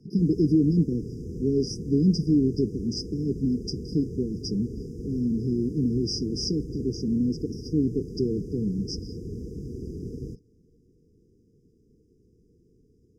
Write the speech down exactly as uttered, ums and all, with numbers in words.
If you remember, was the interview we did that inspired Mark to keep writing, and he, you know, he's uh, self-publishing and he's got a three-book deal at Barnes.